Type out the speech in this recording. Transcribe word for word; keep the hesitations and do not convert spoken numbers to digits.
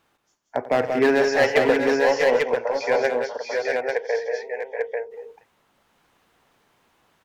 A partir de ese año conoció de información de pendiente.